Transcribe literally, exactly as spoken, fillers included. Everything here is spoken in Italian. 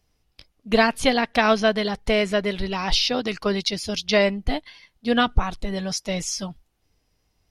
Grazie alla causa dell'attesa del rilascio del codice sorgente di una parte dello stesso.